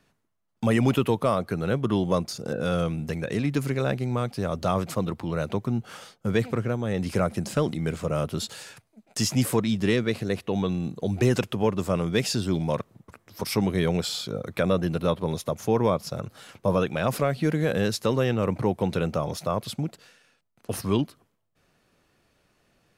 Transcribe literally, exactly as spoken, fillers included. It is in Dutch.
Maar je moet het ook aankunnen, hè? Bedoel, want ik uh, denk dat Elie de vergelijking maakte. Ja, David van der Poel rijdt ook een, een wegprogramma en die geraakt in het veld niet meer vooruit. Dus het is niet voor iedereen weggelegd om, een, om beter te worden van een wegseizoen, maar voor sommige jongens kan dat inderdaad wel een stap voorwaarts zijn. Maar wat ik mij afvraag, Jurgen, stel dat je naar een pro-continentale status moet, of wilt,